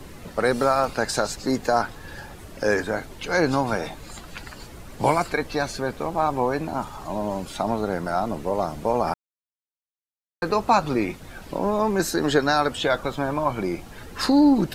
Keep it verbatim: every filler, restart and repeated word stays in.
prebrá, tak sa spýta, že čo je nové? Bola tretia svetová vojna? No, samozrejme, áno, bola, bola. Dopadli. No, myslím, že najlepšie, ako sme mohli. Fú,